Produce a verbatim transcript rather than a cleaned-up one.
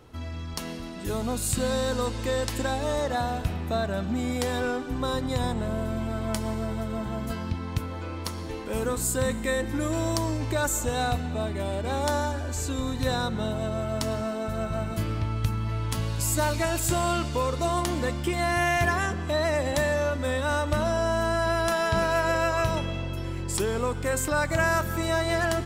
Yo no sé lo que traerá para mí el mañana, pero sé que nunca se apagará su llama. Salga el sol por donde quiera, él me ama. Sé lo que es la gracia y el